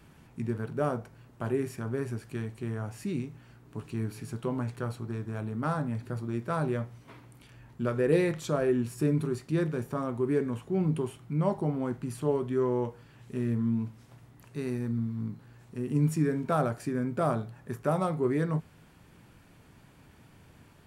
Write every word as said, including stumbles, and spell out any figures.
Y de verdad parece a veces que, que así, porque si se toma el caso de, de Alemania, el caso de Italia, la derecha y el centro izquierda están al gobierno juntos, no como episodio eh, eh, incidental, accidental, están al gobierno